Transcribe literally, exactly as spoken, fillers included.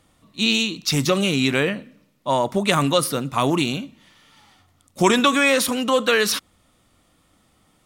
이 재정의 일을 어, 보게 한 것은 바울이 고린도 교회 성도들